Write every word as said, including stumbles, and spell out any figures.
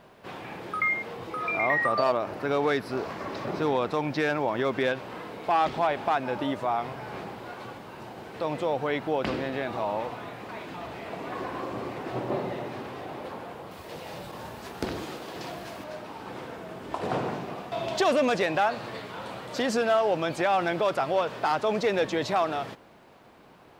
好，找到了这个位置，是我中间往右边八块半的地方，动作挥过中间箭头。就这么简单。其实呢，我们只要能够掌握打中箭的诀窍呢，